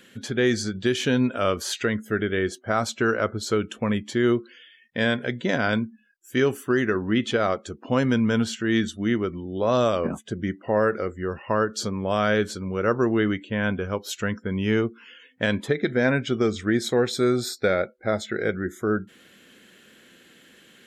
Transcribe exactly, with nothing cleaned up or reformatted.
Today's edition of Strength for Today's Pastor, episode twenty-two. And again, feel free to reach out to Poimen Ministries. We would love yeah. to be part of your hearts and lives in whatever way we can to help strengthen you. And take advantage of those resources that Pastor Ed referred to.